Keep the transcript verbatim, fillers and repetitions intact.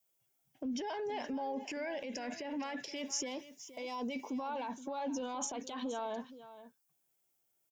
John Moncure est un fervent chrétien, ayant découvert la foi durant sa carrière.